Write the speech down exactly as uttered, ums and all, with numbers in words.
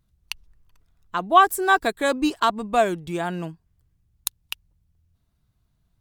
Aboatena kakra bi abebar dua no.